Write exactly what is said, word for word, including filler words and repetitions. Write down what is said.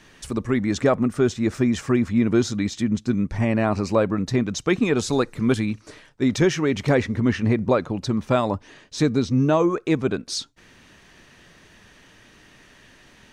For the previous government, first-year fees free for university students didn't pan out as Labor intended. Speaking at a select committee, the Tertiary Education Commission head bloke called Tim Fowler said there's no evidence